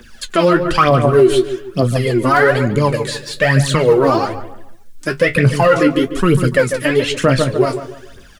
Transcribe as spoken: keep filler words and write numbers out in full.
Stellar-tiled roofs of the environing buildings stand so awry that they can hardly be proof against any stress or weather.